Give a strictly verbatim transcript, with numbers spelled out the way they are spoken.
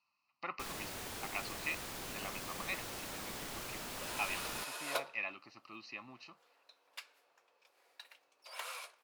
Pero pues lo mismo, acá surge de la misma manera, simplemente porque había una necesidad, era lo que se producía mucho,